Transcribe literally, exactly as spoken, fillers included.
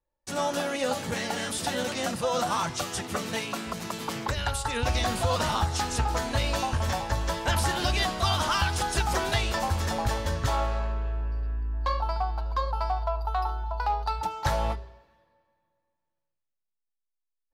On the real crane, I'm still looking for the heart you took from me. Well, I'm still looking for the heart you took from me. I'm still looking for the heart you took from me.